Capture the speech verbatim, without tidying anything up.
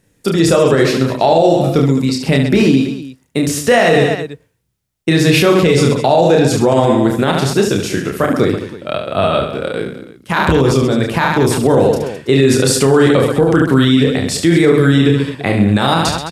to be a celebration of all that the movies can be. Instead, it is a showcase of all that is wrong with not just this industry, but frankly, uh, uh, capitalism and the capitalist world. It is a story of corporate greed and studio greed and not